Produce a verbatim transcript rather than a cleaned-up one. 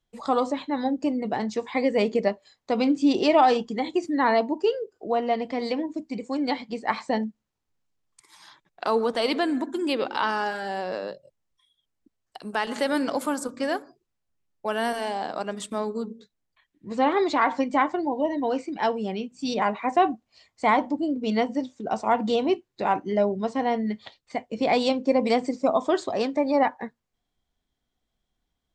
خلاص احنا ممكن نبقى نشوف حاجة زي كده. طب انتي ايه رأيك، نحجز من على بوكينج ولا نكلمهم في التليفون نحجز احسن؟ او تقريبا بوكينج يبقى بقى لي تقريبا اوفرز وكده، ولا ولا مش موجود؟ بصراحة مش عارفة، انتي عارفة الموضوع ده مواسم قوي يعني، انتي على حسب. ساعات بوكينج بينزل في الاسعار جامد، لو مثلا س- في ايام كده بينزل فيها اوفرز وايام تانية لا.